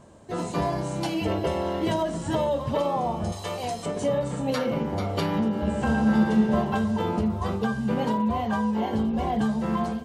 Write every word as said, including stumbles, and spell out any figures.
You're so cold, it's just me. You're so mellow, mellow, mellow, mellow.